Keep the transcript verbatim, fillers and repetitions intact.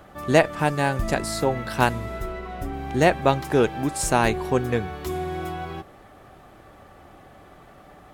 และพระนางจะทรงครรภ์และบังเกิดบุตรชายคนหนึ่ง